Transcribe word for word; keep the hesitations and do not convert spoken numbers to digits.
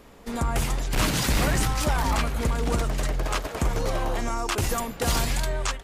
First blood, I'ma do my work, and I hope it don't die.